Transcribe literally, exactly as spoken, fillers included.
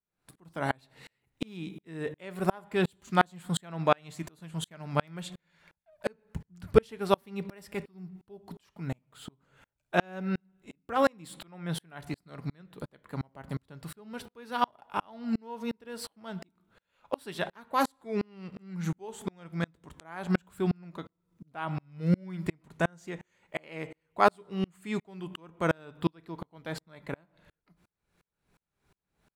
por trás. E uh, é verdade que as personagens funcionam bem, as situações funcionam bem, mas uh, depois chegas ao fim e parece que é tudo um pouco desconexo. Um, para além disso, tu não mencionaste isso no argumento, até porque é uma parte importante do filme, mas depois há, há um novo interesse romântico. Ou seja, há quase que um, um esboço de um argumento por trás, mas que o filme nunca dá muita importância. É, é quase um fio condutor para tudo aquilo que acontece no ecrã.